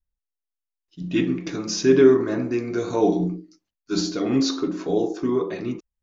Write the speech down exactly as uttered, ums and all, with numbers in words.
He didn't consider mending the hole; the stones could fall through any time.